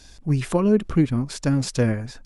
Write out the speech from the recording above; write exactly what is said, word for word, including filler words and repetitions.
We followed Prudence downstairs.